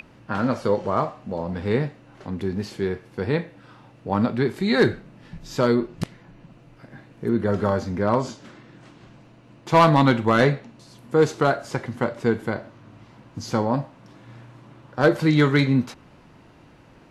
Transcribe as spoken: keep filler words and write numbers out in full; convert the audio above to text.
And I thought, well, while I'm here, I'm doing this for, for him, why not do it for you? So, here we go, guys and girls. Time-honoured way, first fret, second fret, third fret, and so on. Hopefully you're reading